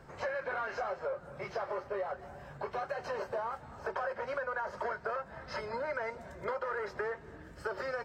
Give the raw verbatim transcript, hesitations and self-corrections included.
Ce ne deranjează? Nici a fost tăiat. Cu toate acestea, se pare că nimeni nu ne ascultă și nimeni nu dorește să vină